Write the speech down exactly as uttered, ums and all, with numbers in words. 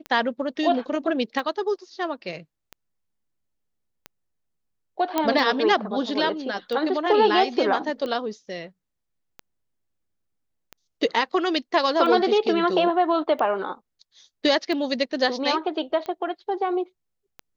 তার উপরে তুই কোথা- মুখের উপরে মিথ্যা কথা বলতেছিস আমাকে? কোথায় আমি মানে আমি তোমাকে না মিথ্যা কথা বুঝলাম বলেছি? না, আমি তোকে তো মনে হয় স্কুলে লাই দিয়ে গেছিলাম। মাথায় তোলা হয়েছে। তুই এখনো মিথ্যা কথা সোনা বলছিস দিদি, তুমি কিন্তু। আমাকে এভাবে বলতে পারো না। তুই আজকে মুভি দেখতে যাস তুমি নাই? আমাকে জিজ্ঞাসা করেছো যে আমি